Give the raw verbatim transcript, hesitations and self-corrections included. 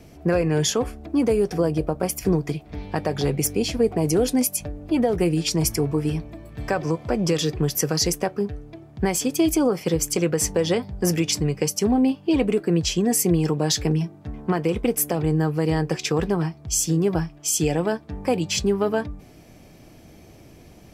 Двойной шов не дает влаге попасть внутрь, а также обеспечивает надежность и долговечность обуви. Каблук поддержит мышцы вашей стопы. Носите эти лоферы в стиле бэ эс пэ жэ с брючными костюмами или брюками-чиносами и рубашками. Модель представлена в вариантах черного, синего, серого, коричневого,